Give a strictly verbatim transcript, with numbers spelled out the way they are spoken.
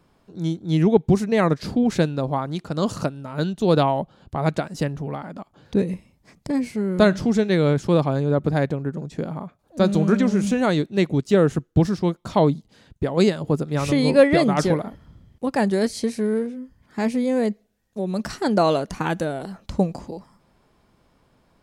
你你如果不是那样的出身的话，你可能很难做到把它展现出来的。对，但是但是出身这个说的好像有点不太政治正确哈。但总之就是身上有那股劲儿，是不是说靠表演或怎么样能够表达出来？我感觉其实还是因为我们看到了他的痛苦。